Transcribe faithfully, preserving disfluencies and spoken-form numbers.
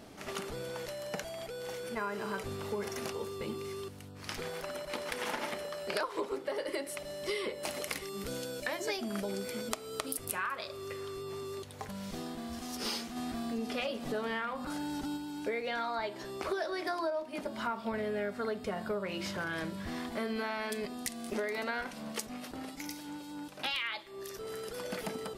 Now I know how poor people think. Oh, that it's... It's like, we got it. Okay, so now we're gonna like put like a little piece of popcorn in there for like decoration. And then we're gonna add